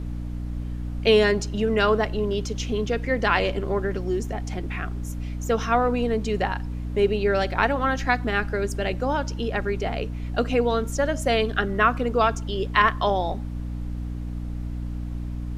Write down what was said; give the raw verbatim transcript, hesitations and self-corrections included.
and you know that you need to change up your diet in order to lose that ten pounds. So how are we going to do that? Maybe you're like, I don't want to track macros, but I go out to eat every day. Okay, well, instead of saying I'm not going to go out to eat at all,